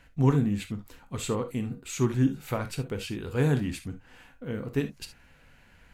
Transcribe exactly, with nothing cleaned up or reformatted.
modernisme, og så en solid faktabaseret realisme. Og den